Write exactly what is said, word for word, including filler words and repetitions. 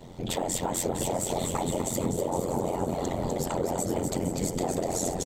Trespassing, trespassing, trespassing, trespassing, trespassing, trespassing,